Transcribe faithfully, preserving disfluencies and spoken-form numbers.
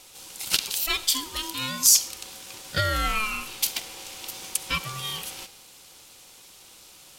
For two windows, or I believe